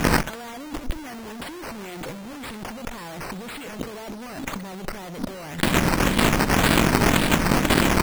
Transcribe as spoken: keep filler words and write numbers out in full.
Aladdin put the money into his hand and hastened to the palace to wish the emperor at once by the private door.